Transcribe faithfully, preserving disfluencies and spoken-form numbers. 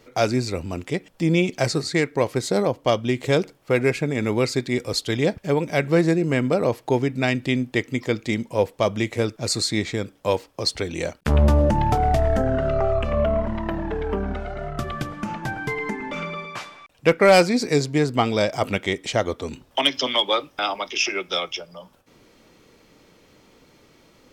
আজিজ রহমানকে। তিনি associate professor of public health, federation university Australia এবং advisory member of Covid nineteen technical team of public health association of Australia. Doctor Aziz, SBS বাংলায় আপনাকে স্বাগতম। অনেক ধন্যবাদ আমাকে সুযোগ দেওয়ার জন্য।